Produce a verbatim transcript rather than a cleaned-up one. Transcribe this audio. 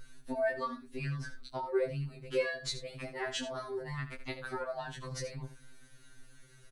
For at Longfield, already we began to make an actual almanac and chronological table.